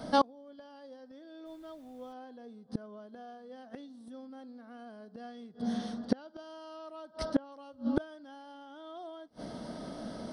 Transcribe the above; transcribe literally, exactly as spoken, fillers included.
إنه لا يذل من واليت ولا يعز من عاديت. تباركت ربنا